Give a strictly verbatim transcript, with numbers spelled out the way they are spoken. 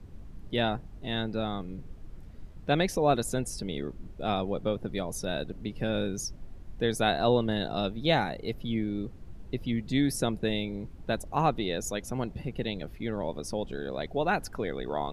Yeah, and, um, that makes a lot of sense to me, uh, what both of y'all said, because there's that element of, yeah, if you if you do something that's obvious, like someone picketing a funeral of a soldier, you're like, "Well, that's clearly wrong."